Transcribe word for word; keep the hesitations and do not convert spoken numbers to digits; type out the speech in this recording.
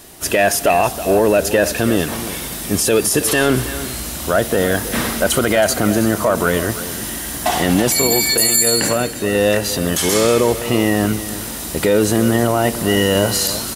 Let's gas stop or let's gas come in. And so it sits down right there. That's where the gas comes in your carburetor. And this little thing goes like this, and there's a little pin that goes in there like this.